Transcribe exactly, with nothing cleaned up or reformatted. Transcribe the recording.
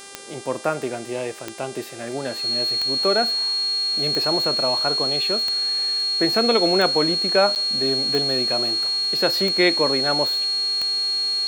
importante cantidad de faltantes en algunas unidades ejecutoras y empezamos a trabajar con ellos pensándolo como una política de, del medicamento. Es así que coordinamos